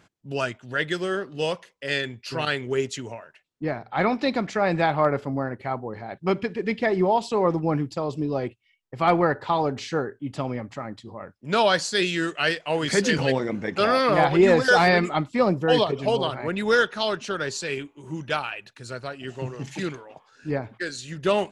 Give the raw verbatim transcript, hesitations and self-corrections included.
like regular look and trying yeah. way too hard. Yeah, I don't think I'm trying that hard if I'm wearing a cowboy hat. But Big Cat, you also are the one who tells me, like, if I wear a collared shirt, you tell me I'm trying too hard. No, I say you're. I always pigeonholing like, him, Big Cat. No, no, no. Yeah, he is. Wear, I am. I'm feeling very. Hold on, hold on. Right. When you wear a collared shirt, I say who died because I thought you were going to a funeral. Yeah, because you don't